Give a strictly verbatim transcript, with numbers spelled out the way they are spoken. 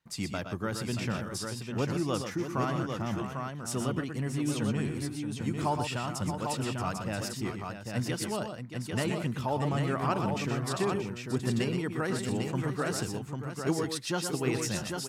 To you by Progressive Insurance. Whether you love true crime or comedy, celebrity interviews or news, you call the shots on what's in your podcast here. And guess what? Now you can call them on your auto insurance too with the Name Your Price tool from Progressive. It works just the way it sounds.